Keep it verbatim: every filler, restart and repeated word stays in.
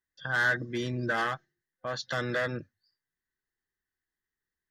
had been the first under